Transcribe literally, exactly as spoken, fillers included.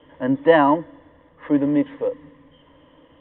and down through the midfoot.